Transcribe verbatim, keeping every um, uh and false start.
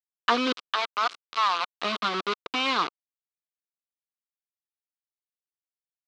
I need I must have a hundred pounds.